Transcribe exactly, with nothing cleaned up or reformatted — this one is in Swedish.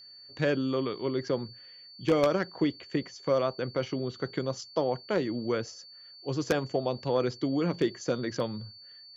Pell och, och liksom göra quick fix för att en person ska kunna starta i O S. Och så sen får man ta det stora fixen liksom